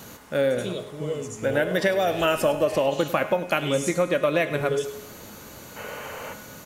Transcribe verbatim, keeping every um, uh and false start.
เออดังนั้นไม่ใช่ว่ามาสองต่อสองเป็นฝ่ายป้องกันเหมือนที่เข้าใจตอนแรกนะครับ